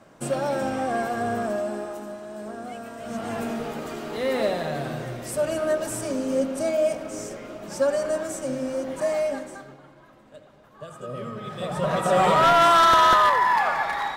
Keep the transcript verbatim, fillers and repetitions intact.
Yeah. Sorry, let me see you dance. Sorry, let me see you dance. That, that's the new remix of the song.